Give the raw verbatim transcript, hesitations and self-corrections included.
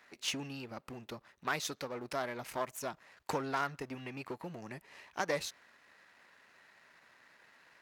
ci univa, appunto, mai sottovalutare la forza collante di un nemico comune, adesso